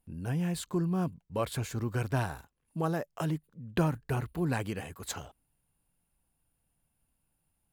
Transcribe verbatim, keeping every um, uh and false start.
नयाँ स्कुलमा वर्ष सुरु गर्दा मलाई अलिक डर डर पो लागिरहेको छ।